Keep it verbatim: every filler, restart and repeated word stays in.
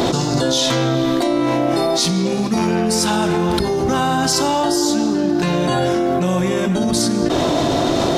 너지 신문을 사러 돌아섰을 때 너의 모습